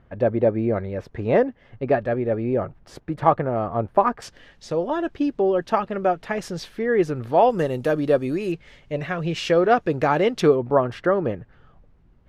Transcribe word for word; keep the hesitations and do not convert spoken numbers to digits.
W W E on E S P N. It got W W E on talking uh, on Fox. So a lot of people are talking about Tyson Fury's involvement in W W E and how he showed up and got into it with Braun Strowman.